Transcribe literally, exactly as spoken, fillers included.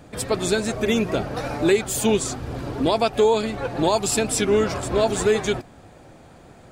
Para duzentos e trinta leitos SUS, nova torre, novos centros cirúrgicos, novos leitos de